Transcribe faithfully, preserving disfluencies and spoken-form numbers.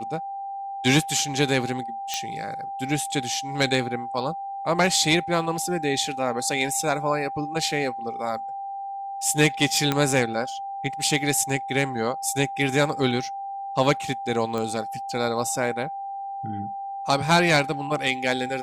burada. Dürüst düşünce devrimi gibi düşün yani. Dürüstçe düşünme devrimi falan. Ama ben şehir planlaması bile değişirdi abi. Mesela yeni siteler falan yapıldığında şey yapılırdı abi. Sinek geçirilmez evler. Hiçbir şekilde sinek giremiyor. Sinek girdiği an ölür. Hava kilitleri, ona özel filtreler vesaire. Hı. Abi her yerde bunlar engellenir.